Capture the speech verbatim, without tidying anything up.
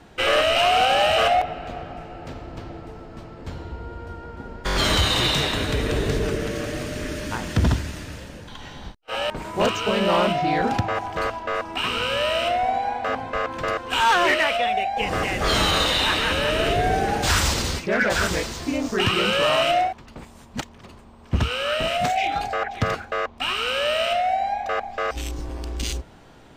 What's going on here? Oh, you're not going to get that! Daredevil mixed the ingredients wrong.